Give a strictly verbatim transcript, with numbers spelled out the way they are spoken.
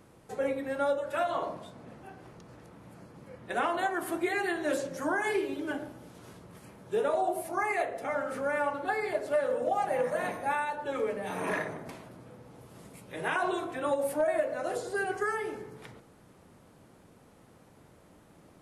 speaking in other tongues. And I'll never forget in this dream that old Fred turns around to me and says, "What is that guy doing out there?" And I looked at old Fred. Now this is in a dream.